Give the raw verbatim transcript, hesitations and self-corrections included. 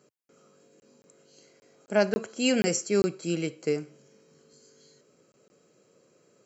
продуктивность и утилиты